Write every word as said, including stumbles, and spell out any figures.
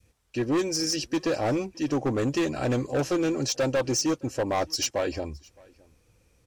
Gewöhnen Sie sich bitte an, die Dokumente in einem offenen und standardisierten Format zu speichern.